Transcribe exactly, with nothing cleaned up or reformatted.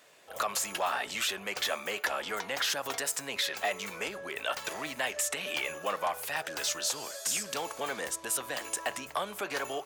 Come see why you should make Jamaica your next travel destination, and you may win a three-night stay in one of our fabulous resorts. You don't want to miss this event at the unforgettable